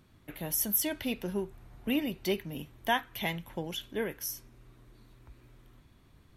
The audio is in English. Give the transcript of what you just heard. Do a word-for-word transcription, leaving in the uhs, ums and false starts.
Sincere people who really dig me, that can quote lyrics.